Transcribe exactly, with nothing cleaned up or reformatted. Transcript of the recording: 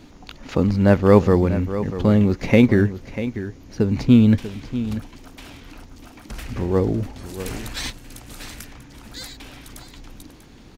Fun's never over when never you're over playing with Kanker. With Kanker. seventeen. seventeen. Bro. Bro.